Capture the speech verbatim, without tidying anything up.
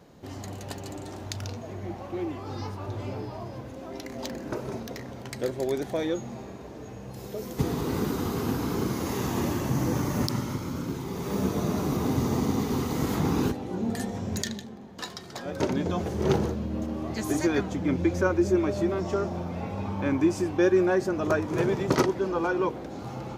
Careful with the fire. This is a chicken pizza. This is my signature, and this is very nice on the light. Maybe this put on the light. Look.